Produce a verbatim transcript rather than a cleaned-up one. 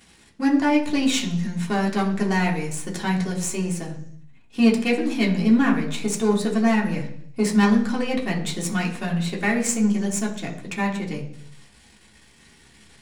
When Diocletian conferred on Galerius the title of Caesar, he had given him in marriage his daughter Valeria, whose melancholy adventures might furnish a very singular subject for tragedy.